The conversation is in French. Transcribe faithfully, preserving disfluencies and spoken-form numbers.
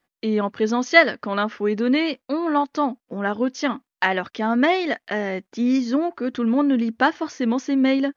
Et en présentiel, quand l'info est donnée, on l'entend, on la retient. Alors qu'un mail, euh, disons que tout le monde ne lit pas forcément ses mails.